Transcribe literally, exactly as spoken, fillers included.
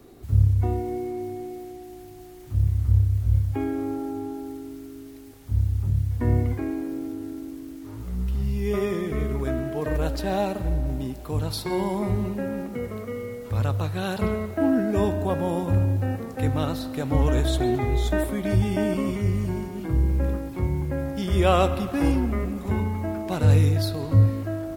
Quiero emborrachar mi corazón para pagar un loco amor que más que amor es un sufrir. Y aquí vengo para eso,